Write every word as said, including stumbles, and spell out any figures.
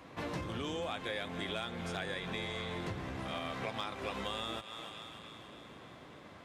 Dulu ada yang bilang saya ini uh, kelemar-kelemar,